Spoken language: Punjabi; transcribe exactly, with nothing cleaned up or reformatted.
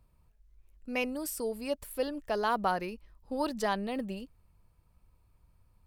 ਮੈਨੂੰ ਸੋਵੀਅਤ ਫ਼ਿਲਮ-ਕਲਾ ਬਾਰੇ ਹੋਰ ਜਾਣਨ ਦੀ.